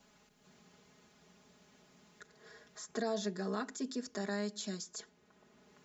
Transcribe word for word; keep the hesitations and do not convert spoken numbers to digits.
стражи галактики вторая часть